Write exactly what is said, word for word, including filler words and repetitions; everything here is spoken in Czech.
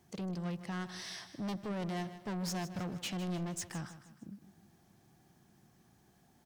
Stream dva nepojede pouze pro účely Německa.